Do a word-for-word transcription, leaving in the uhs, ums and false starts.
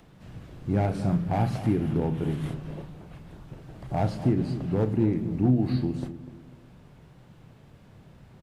Ja sam pastir dobri. Pastir dobri dušu